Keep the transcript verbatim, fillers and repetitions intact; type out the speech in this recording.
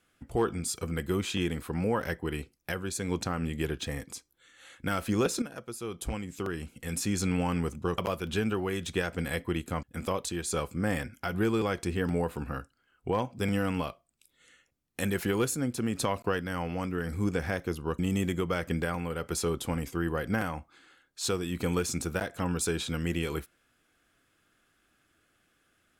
Importance of negotiating for more equity every single time you get a chance. Now, if you listen to episode twenty-three in season one with Brooke about the gender wage gap in equity comp and thought to yourself, man, I'd really like to hear more from her. Well, then you're in luck. And if you're listening to me talk right now and wondering who the heck is Brooke, you need to go back and download episode twenty-three right now so that you can listen to that conversation immediately.